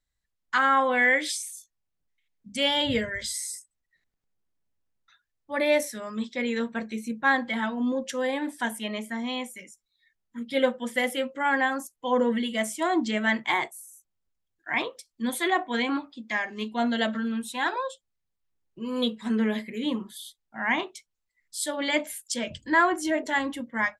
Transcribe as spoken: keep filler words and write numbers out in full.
hours, theirs. Por eso, mis queridos participantes, hago mucho énfasis en esas S, porque los possessive pronouns por obligación llevan S, right? No se la podemos quitar ni cuando la pronunciamos, ni cuando lo escribimos, all right? So let's check. Now it's your time to practice.